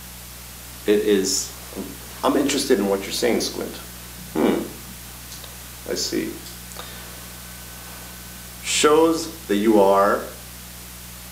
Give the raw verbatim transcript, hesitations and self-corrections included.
it is, I'm interested in what you're saying, Squint. Hmm, I see. Shows that you are